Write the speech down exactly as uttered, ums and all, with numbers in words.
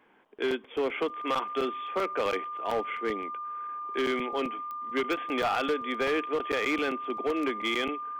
äh, zur Schutzmacht des Völkerrechts aufschwingt. Ähm, und wir wissen ja alle, die Welt wird ja elend zugrunde gehen,